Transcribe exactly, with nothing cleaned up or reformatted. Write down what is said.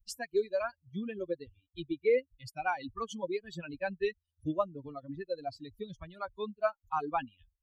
esta que hoy dará Julen Lopetegui. Y Piqué estará el próximo viernes en Alicante jugando con la camiseta de la selección española contra Albania.